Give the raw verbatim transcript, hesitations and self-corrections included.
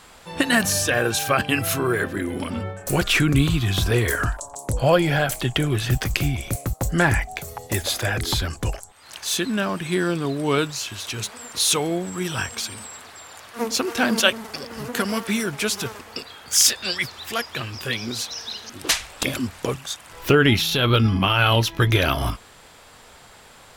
And that's satisfying for everyone. What you need is there. All you have to do is hit the key. Mac, it's that simple. Sitting out here in the woods is just so relaxing. Sometimes I come up here just to sit and reflect on things. Damn bugs. thirty-seven miles per gallon.